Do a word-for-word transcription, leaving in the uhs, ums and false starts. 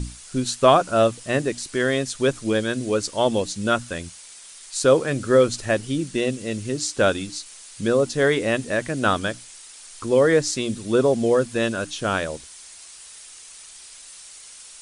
whose thought of and experience with women was almost nothing. So engrossed had he been in his studies, military and economic, Gloria seemed little more than a child.